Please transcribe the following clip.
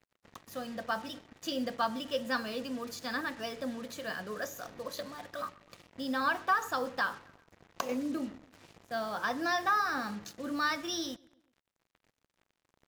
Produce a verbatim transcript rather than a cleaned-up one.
So இந்த public C இந்த public exam எழுதி முடிச்சிட்டேன்னா நான் டுவெல்த்தை முடிச்சிடுவேன். அதோட சந்தோஷமாக இருக்கலாம். நீ நார்த்தா சவுத்தா ரெண்டும். ஸோ அதனால தான் ஒரு மாதிரி